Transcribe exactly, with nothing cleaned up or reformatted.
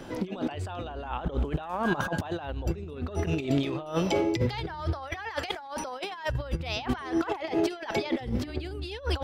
Nhưng mà tại sao là là ở độ tuổi đó mà không phải là một cái người có kinh nghiệm nhiều hơn? Cái độ tuổi đó là cái độ tuổi vừa trẻ và có thể là chưa lập gia đình, chưa dướng díu.